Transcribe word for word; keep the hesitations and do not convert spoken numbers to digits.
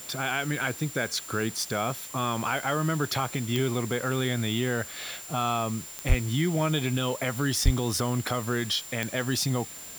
I mean, I think that's great stuff. Um, I, I remember talking to you a little bit earlier in the year, um, and you wanted to know every single zone coverage and every single